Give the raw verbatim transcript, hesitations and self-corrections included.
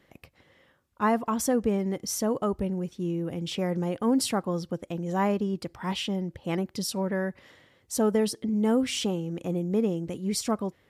I've also been so open with you and shared my own struggles with anxiety, depression, panic disorder. So there's no shame in admitting that you struggle.